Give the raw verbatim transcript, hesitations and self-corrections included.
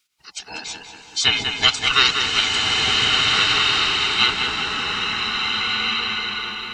That's awesome. So, let's